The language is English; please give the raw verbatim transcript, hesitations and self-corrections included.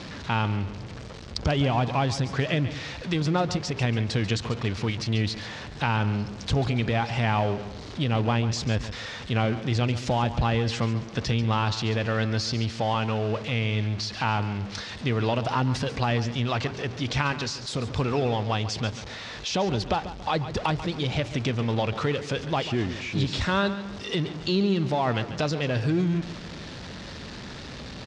Um, But yeah, I, I just think, and there was another text that came in too, just quickly before we get to news, um, talking about how, you know, Wayne Smith, you know, there's only five players from the team last year that are in the semi-final, and um, there were a lot of unfit players. You know, like it, it, you can't just sort of put it all on Wayne Smith's shoulders. But I, I think you have to give him a lot of credit for, like, Huge, you yes. can't in any environment. It doesn't matter who